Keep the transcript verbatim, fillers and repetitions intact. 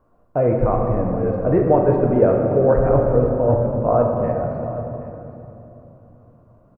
a top ten list. I didn't want this to be a four hour long podcast.